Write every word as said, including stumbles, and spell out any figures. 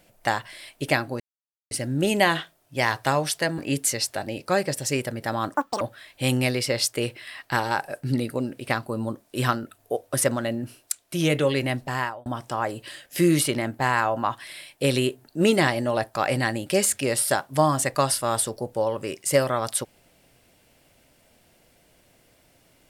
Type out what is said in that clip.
että ikään kuin se minä jää taustan itsestäni, kaikesta siitä, mitä mä oon oppinut hengellisesti, ää, niin kuin ikään kuin mun ihan semmoinen tiedollinen pääoma tai fyysinen pääoma. Eli minä en olekaan enää niin keskiössä, vaan se kasvaa sukupolvi, seuraavat sukupolvi.